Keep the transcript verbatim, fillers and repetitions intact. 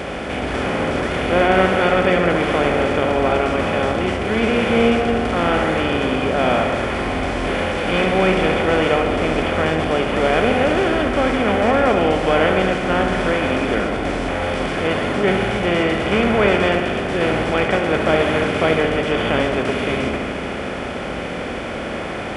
Um, I don't think I'm going to be playing this a whole lot on my channel. These three D games on the uh, Game Boy just really don't seem to translate to it. I mean, this isn't fucking horrible, but I mean, it's not great either. It's, it's the Game Boy Advance, uh, when it comes to the fighters, fighters, it just shines at the same